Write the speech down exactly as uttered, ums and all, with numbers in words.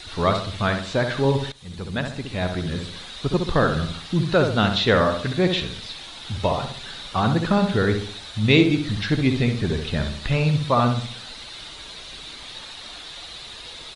for us to find sexual and domestic happiness with a partner who does not share our convictions, but, on the contrary, may be contributing to the campaign funds